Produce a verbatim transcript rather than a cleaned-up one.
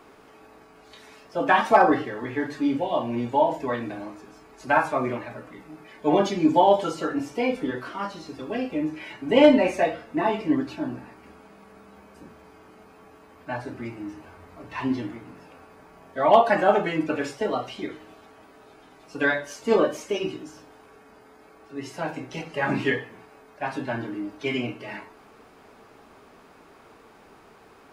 So that's why we're here. We're here to evolve, and we evolve through our imbalances. So that's why we don't have our breathing. But once you evolve to a certain stage where your consciousness awakens, then they say, now you can return back. That's what breathing is about, or Danjin breathing is about. There are all kinds of other breathings, but they're still up here. So they're still at stages. So they still have to get down here. That's what Danjin breathing is, getting it down.